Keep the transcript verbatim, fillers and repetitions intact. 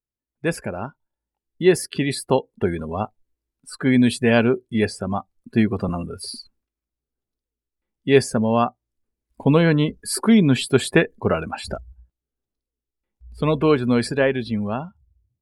ですから、イエス・キリストというのは、救い主であるイエス様ということなのです。イエス様は、この世に救い主として来られました。その当時のイスラエル人は、